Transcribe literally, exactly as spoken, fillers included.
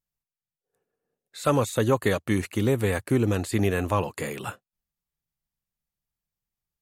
Samassa jokea pyyhki leveä kylmän sininen valokeila.